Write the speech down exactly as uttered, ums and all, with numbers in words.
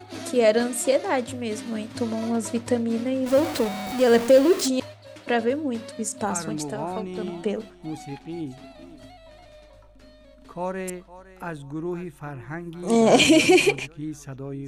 que era ansiedade mesmo, hein? Tomou umas vitaminas e voltou. E ela é peludinha, pra ver muito o espaço onde tava faltando pelo. کار از گروه فرهنگی که صدای